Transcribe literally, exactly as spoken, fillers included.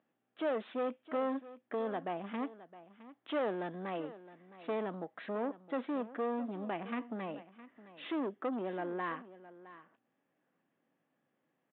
这些歌,歌là bài hát,这là này, sẽ là một số,这些歌, những bài hát này, sự có nghĩa là là.